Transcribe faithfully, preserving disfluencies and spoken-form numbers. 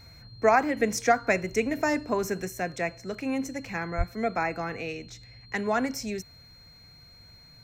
Broad had been struck by the dignified pose of the subject looking into the camera from a bygone age, and wanted to use